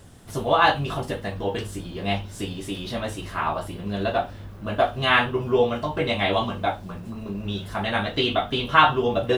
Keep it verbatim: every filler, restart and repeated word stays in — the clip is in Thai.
สมมติว่ามีคอนเซ็ปต์แต่งตัวเป็นสียังไงสีสีใช่ไหมสีขาวกับสีน้ำเงินแล้วแบบเหมือนแบบงานรวมๆมันต้องเป็นยังไงว่าเหมือนแบบเหมือนมึงมึงมีคำแนะนำไหมธีมแบบธีมภาพรวมแบบเดิ